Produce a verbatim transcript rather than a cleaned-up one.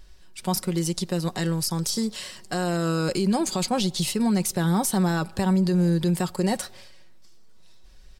Je pense que les équipes, elles, ont, elles l'ont senti. Euh, et non, franchement, j'ai kiffé mon expérience. Ça m'a permis de me, de me faire connaître.